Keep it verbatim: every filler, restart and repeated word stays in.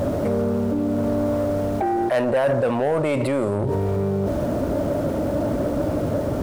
and that the more they do,